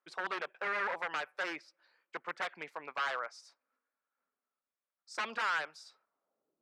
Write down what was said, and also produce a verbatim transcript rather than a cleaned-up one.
who's holding a pillow over my face to protect me from the virus. Sometimes